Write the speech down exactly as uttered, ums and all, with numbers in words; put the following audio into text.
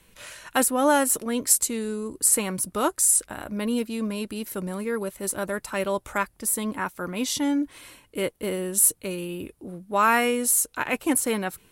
as well as links to Sam's books. Uh, many of you may be familiar with his other title, Practicing Affirmation. It is a wise, I can't say enough